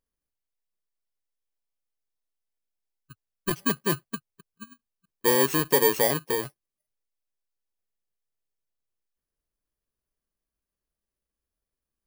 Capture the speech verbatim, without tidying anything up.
Es interesante.